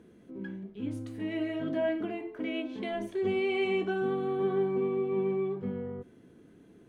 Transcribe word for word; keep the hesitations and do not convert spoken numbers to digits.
Ist für dein glückliches Leben